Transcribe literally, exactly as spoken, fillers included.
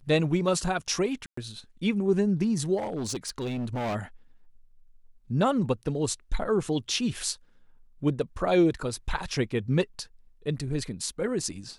"Then we must have traitors, even within these walls," exclaimed Mar. "None but the most powerful chiefs would the proud Cospatrick admit into his conspiracies."